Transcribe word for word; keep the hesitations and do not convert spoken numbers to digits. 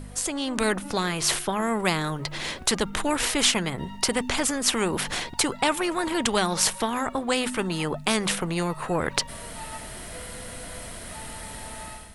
Singing bird flies far around, to the poor fisherman, to the peasant's roof, to everyone who dwells far away from you and from your court.